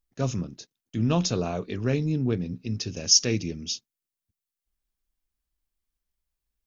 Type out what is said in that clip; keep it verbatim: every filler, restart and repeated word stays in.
Government, do not allow Iranian women into their stadiums.